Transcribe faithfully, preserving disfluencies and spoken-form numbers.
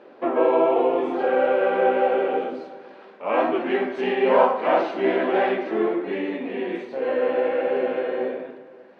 Roses, and the beauty of Kashmir lay true beneath his head.